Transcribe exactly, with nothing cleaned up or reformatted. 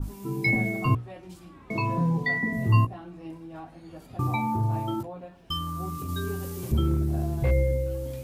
werden sie äh, im Fernsehen ja in der Stelle auch gezeigt wurde, wo die Tiere eben